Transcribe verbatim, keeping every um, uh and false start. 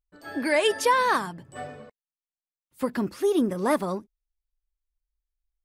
Great job! For completing the level,